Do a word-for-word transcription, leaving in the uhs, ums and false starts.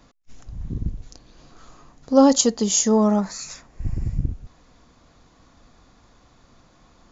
плачет еще раз